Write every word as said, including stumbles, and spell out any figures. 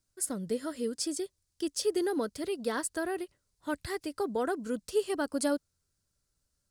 ସନ୍ଦେହ ହେଉଛି ଯେ କିଛି ଦିନ ମଧ୍ୟରେ ଗ୍ୟାସ୍ ଦରରେ ହଠାତ୍ ଏକ ବଡ଼ ବୃଦ୍ଧି ହେବାକୁ ଯାଉଛି।